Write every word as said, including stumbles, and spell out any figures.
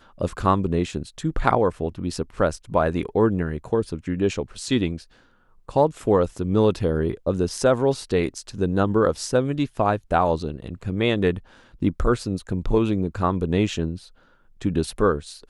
of combinations too powerful to be suppressed by the ordinary course of judicial proceedings, called forth the military of the several states to the number of seventy-five thousand and commanded the persons composing the combinations to disperse,